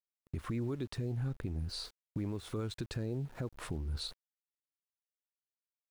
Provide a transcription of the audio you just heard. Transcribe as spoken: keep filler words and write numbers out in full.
If we would attain happiness, we must first attain helpfulness.